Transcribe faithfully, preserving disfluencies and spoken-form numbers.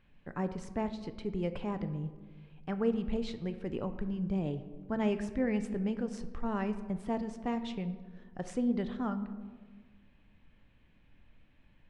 I dispatched it to the academy, and waited patiently for the opening day, when I experienced the mingled surprise and satisfaction of seeing it hung